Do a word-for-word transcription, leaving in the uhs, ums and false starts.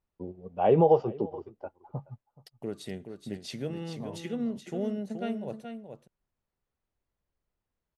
또 나이 먹어서는 또 모르겠다. 그렇지. 근데 지금 지금 좋은 생각인 것 같아.